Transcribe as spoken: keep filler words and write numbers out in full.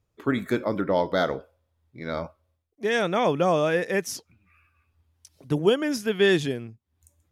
pretty good underdog battle, you know? Yeah, no, no. It's the women's division